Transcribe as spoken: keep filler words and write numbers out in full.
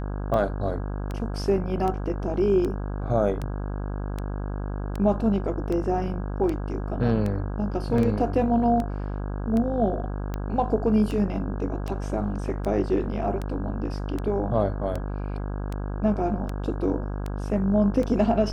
はいは曲線になってたり、い。はい。まあとにかくデザインっぽいっていうかうな、ん。なんかそうういう建ん。物も、まあここにじゅうねんではたくさん世界中にあると思うんですけど、はいはい。なんかあのちょっと専門的な話